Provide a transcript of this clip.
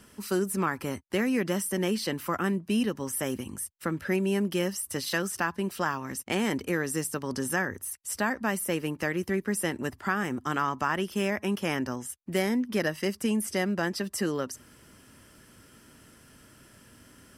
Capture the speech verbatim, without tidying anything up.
Foods Market. They're your destination for unbeatable savings. From premium gifts to show-stopping flowers and irresistible desserts. Start by saving thirty-three percent with Prime on all body care and candles. Then get a fifteen-stem bunch of tulips